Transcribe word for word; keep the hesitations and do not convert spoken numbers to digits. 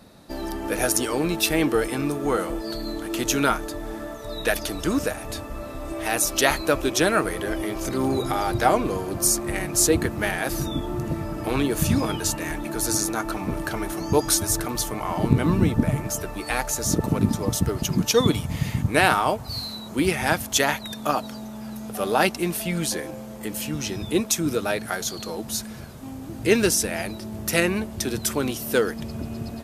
that has the only chamber in the world, I kid you not, that can do that, has jacked up the generator, and through uh, downloads and sacred math, only a few understand, because this is not com coming from books, this comes from our own memory banks that we access according to our spiritual maturity. Now, we have jacked up the light infusion, infusion into the light isotopes in the sand ten to the twenty-third.